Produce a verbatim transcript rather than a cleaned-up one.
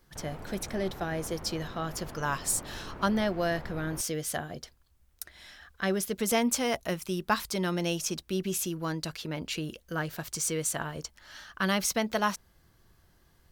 critical advisor to the Heart of Glass, on their work around suicide. I was the presenter of the BAFTA-nominated B B C One documentary Life After Suicide, and I've spent the last